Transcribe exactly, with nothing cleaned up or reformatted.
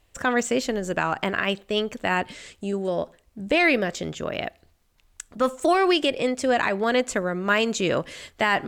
this conversation is about. And I think that you will very much enjoy it. Before we get into it, I wanted to remind you that